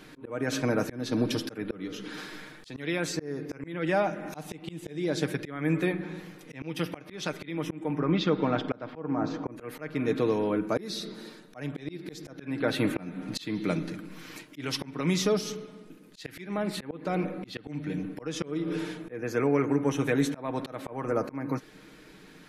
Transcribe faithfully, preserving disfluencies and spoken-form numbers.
de varias generaciones en muchos territorios. Señorías, eh, termino ya. Hace quince días, efectivamente, en muchos partidos adquirimos un compromiso con las plataformas contra el fracking de todo el país para impedir que esta técnica se implante. Y los compromisos se firman, se votan y se cumplen. Por eso hoy, eh, desde luego, el Grupo Socialista va a votar a favor de la toma en consideración.